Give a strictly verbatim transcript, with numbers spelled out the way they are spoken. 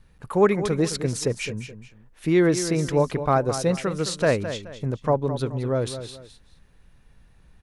According to this conception, fear is seen to occupy the center of the stage in the problems of neurosis.